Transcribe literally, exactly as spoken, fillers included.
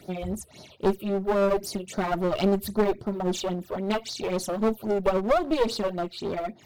plans if you were to travel, and it's great promotion for next year. So hopefully there will be a show next year.